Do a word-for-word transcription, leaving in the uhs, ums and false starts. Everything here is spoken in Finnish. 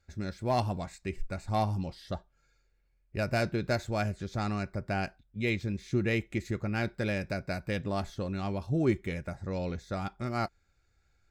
myös vahvasti tässä hahmossa. Ja täytyy tässä vaiheessa jo sanoa, että tämä Jason Sudeikis, joka näyttelee tätä Ted Lassoa, niin on aivan huikea tässä roolissa. Mä